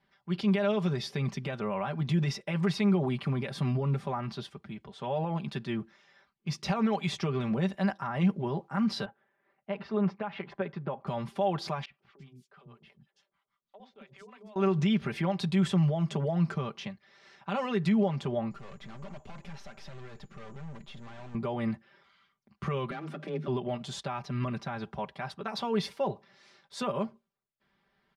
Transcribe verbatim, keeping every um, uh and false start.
We can get over this thing together, all right? We do this every single week and we get some wonderful answers for people. So all I want you to do is tell me what you're struggling with and I will answer. excellence-expected.com forward slash free coaching. Also, if you want to go a little deeper, if you want to do some one-to-one coaching, I don't really do one-to-one coaching. I've got my Podcast Accelerator program, which is my ongoing program for people that want to start and monetize a podcast, but that's always full. So